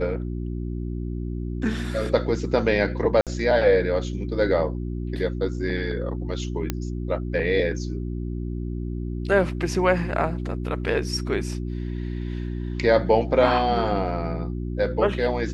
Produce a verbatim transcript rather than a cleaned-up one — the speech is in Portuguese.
É outra coisa também, acrobacia aérea, eu acho muito legal. Queria fazer algumas coisas, trapézio, É, eu pensei, ué, ah, tá, trapézio, essas coisas. que é bom Ah, pra. É eu bom que acho- é um